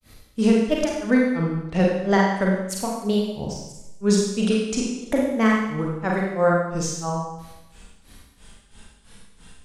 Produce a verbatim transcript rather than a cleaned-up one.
He had picked up the room Pip left from Swamp Naples, was beginning to eat the mat with every word of his soul.